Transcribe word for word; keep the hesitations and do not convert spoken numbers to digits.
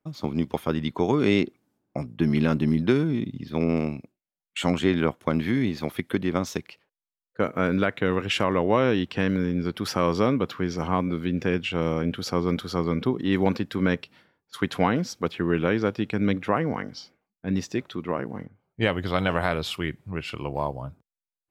Ils sont venus pour faire des liquoreux et en deux mille un-deux mille deux, ils ont changé leur point de vue, ils ont fait que des vins secs. Uh, like uh, Richard Leroy, he came in the two thousand, but with a hard vintage uh, in two thousand, two thousand two. He wanted to make sweet wines, but he realized that he can make dry wines, and he stick to dry wine. Yeah, because I never had a sweet Richard Leroy wine.